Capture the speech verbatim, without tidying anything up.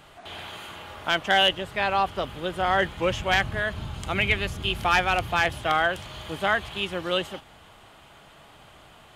I'm Charlie, just got off the Blizzard Bushwhacker. I'm gonna give this ski five out of five stars. Blizzard skis are really